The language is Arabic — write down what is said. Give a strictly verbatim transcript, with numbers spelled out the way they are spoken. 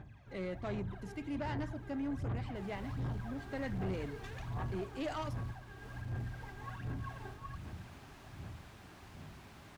آه طيب تفتكري بقى ناخد كام يوم في الرحله دي؟ يعني احنا هنروح ثلاث بلاد، ايه اقصد